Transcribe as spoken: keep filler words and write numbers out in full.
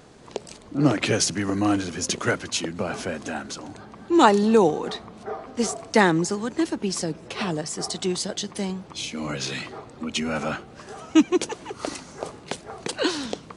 A knight cares to be reminded of his decrepitude by a fair damsel. My lord, this damsel would never be so callous as to do such a thing. Sure is he. Would you ever?